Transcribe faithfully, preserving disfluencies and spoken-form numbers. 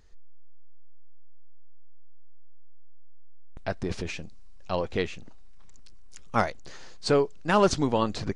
at the efficient allocation. All right, so now let's move on to the